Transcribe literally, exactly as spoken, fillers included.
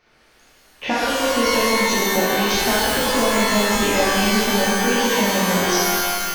Tropical disturbances that reach tropical storm intensity are mainly from the free channel winds.